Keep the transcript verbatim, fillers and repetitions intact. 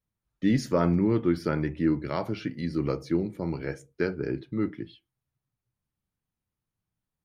Dies war nur durch seine geographische Isolation vom Rest der Welt möglich.